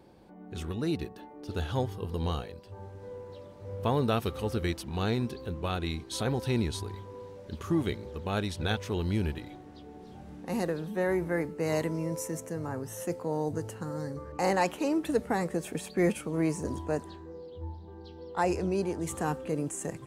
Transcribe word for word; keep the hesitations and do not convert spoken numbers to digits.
is related to the health of the mind. Falun Dafa cultivates mind and body simultaneously, improving the body's natural immunity. I had a very, very bad immune system. I was sick all the time. And I came to the practice for spiritual reasons, but I immediately stopped getting sick.